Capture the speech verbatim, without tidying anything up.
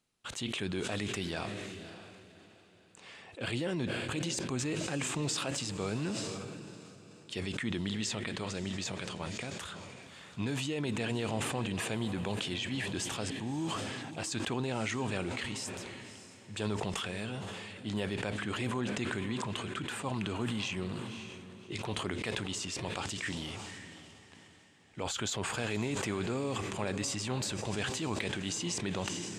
Article de Aletheia. Rien ne prédisposait Alphonse Ratisbonne, qui a vécu de mille huit cent quatorze à mille huit cent quatre-vingt-quatre, neuvième et dernier enfant d'une famille de banquiers juifs de Strasbourg, à se tourner un jour vers le Christ. Bien au contraire, il n'y avait pas plus révolté que lui contre toute forme de religion et contre le catholicisme en particulier. Lorsque son frère aîné, Théodore, prend la décision de se convertir au catholicisme et